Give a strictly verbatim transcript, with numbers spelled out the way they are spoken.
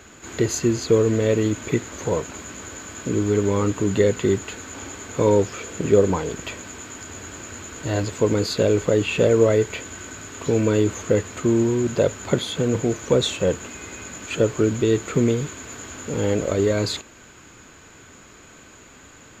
This is your merry pig form. You will want to get it off your mind. As for myself, I shall write to my friend, to the person who first said shall be to me, and I ask